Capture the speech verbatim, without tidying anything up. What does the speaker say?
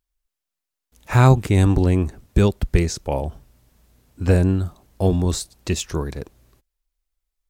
How gambling built baseball, then almost destroyed it.